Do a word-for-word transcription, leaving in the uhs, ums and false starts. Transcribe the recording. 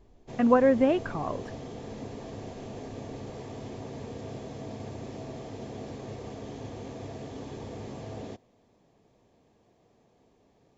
And what are they called?